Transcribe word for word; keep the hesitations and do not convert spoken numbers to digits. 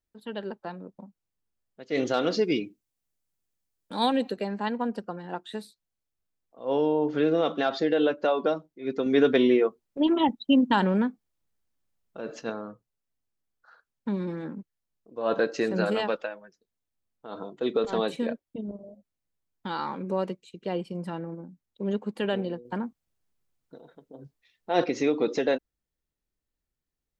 सबसे डर लगता है मेरे को। अच्छा, इंसानों से भी? और नहीं तो क्या, इंसान कौन से कम है, राक्षस। ओ, फिर तो तुम्हें अपने आप से ही डर लगता होगा क्योंकि तुम भी तो बिल्ली हो। नहीं, मैं अच्छी इंसान हूँ ना। अच्छा। हम्म। बहुत अच्छे इंसान समझे हो, आप। पता है मुझे। हाँ हाँ, बिल्कुल मैं समझ अच्छी हूँ, गया। अच्छी हूँ। हाँ, बहुत अच्छी प्यारी सी इंसान हूँ मैं। तो मुझे खुद से डर नहीं हम्म। लगता ना। हाँ, किसी को खुद से डर।